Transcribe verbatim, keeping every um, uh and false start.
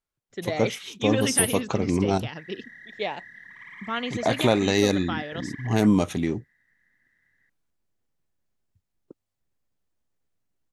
today. فكرش في you الفطار really بس thought he was بفكر gonna say المعاد Gabby. Yeah. Bonnie says we الأكلة got اللي هي pizza for five. It'll المهمة في اليوم.